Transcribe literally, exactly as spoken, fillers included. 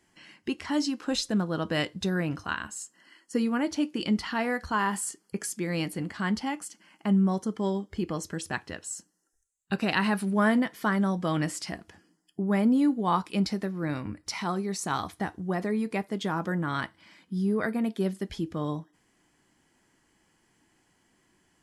because you push them a little bit during class. So you want to take the entire class experience in context and multiple people's perspectives. Okay, I have one final bonus tip. When you walk into the room, tell yourself that whether you get the job or not, you are going to give the people